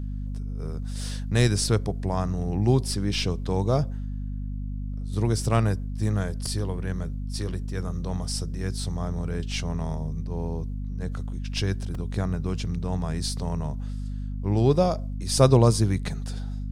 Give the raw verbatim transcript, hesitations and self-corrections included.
ne ide sve po planu, luci više od toga. S druge strane, Tina je cijelo vrijeme, cijeli tjedan doma sa djecom, ajmo reći, ono, do nekakvih četiri, dok ja ne dođem doma, isto ono, luda, i sad dolazi vikend.